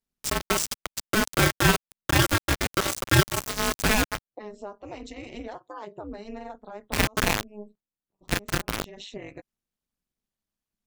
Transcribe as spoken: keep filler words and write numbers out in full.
Exatamente. E, e atrai também, né? Atrai para o nosso, porque sabe que dia chega.